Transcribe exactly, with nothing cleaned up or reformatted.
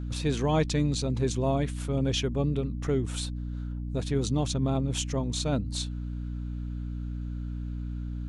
His writings and his life furnish abundant proofs that he was not a man of strong sense.